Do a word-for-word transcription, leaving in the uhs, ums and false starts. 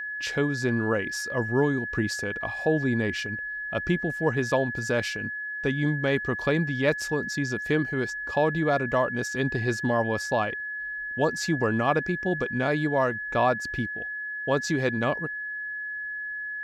chosen race, a royal priesthood, a holy nation, a people for his own possession, that you may proclaim the excellencies of him who has called you out of darkness into his marvelous light. Once you were not a people, but now you are God's people. Once you had not